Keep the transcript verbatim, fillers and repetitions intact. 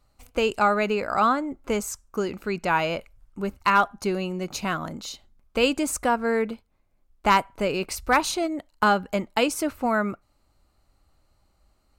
if they already are on this gluten-free diet without doing the challenge. They discovered that the expression of an isoform